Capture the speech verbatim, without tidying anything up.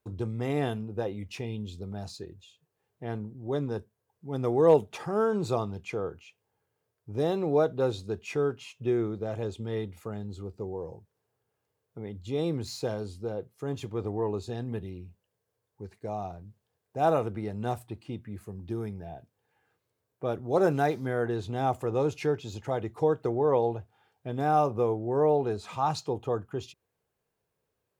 demand that you change the message. And when the when the world turns on the church, then what does the church do that has made friends with the world? I mean, James says that friendship with the world is enmity with God. That ought to be enough to keep you from doing that. But what a nightmare it is now for those churches that try to court the world, and now the world is hostile toward Christianity.